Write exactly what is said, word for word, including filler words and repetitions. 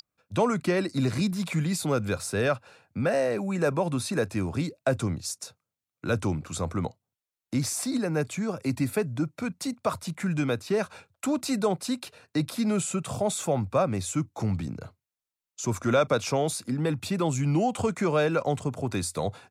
dans lequel il ridiculise son adversaire, mais où il aborde aussi la théorie atomiste. L'atome, tout simplement. Et si la nature était faite de petites particules de matière, toutes identiques et qui ne se transforment pas mais se combinent. Sauf que là, pas de chance, il met le pied dans une autre querelle entre protestants,